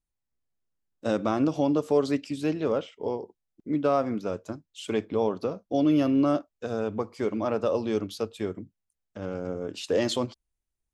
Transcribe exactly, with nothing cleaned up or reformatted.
E, bende Honda Forza iki yüz elli var. O müdavim zaten. Sürekli orada. Onun yanına e, bakıyorum. Arada alıyorum, satıyorum. E, işte en son